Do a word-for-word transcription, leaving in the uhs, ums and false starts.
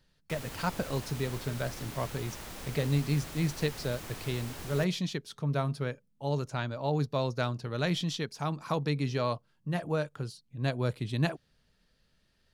get the capital to be able to invest in properties. Again, these these tips are the key, and relationships come down to it all the time. It always boils down to relationships. How how big is your network? Because your network is your network.